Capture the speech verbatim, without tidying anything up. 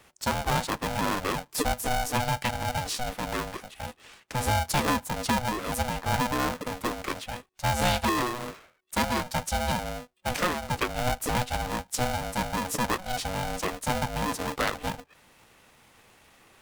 中国小朋友的组织是要给我们西方的感觉，可是最后只见我儿子美国人的这种感觉，就是一个真的就惊讶。你看我的名字，我觉得今年这本书的疫情这这么没有什么道理。